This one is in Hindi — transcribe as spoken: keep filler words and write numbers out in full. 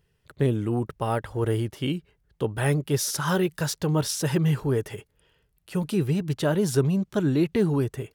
में लूट पाट हो रही थी तो बैंक के सारे कस्टमर सहमे हुए थे क्योंकि वे बेचारे ज़मीन पर लेटे हुए थे।